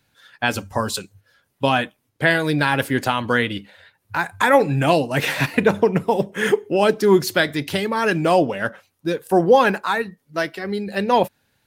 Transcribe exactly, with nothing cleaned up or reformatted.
as a person, but apparently not if you're Tom Brady. I, I don't know. Like, I don't know what to expect. It came out of nowhere. That for one, I like, I mean, and no